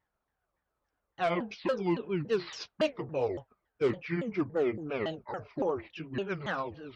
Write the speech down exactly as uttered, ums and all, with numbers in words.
Absolutely despicable. The gingerbread men are forced to live in houses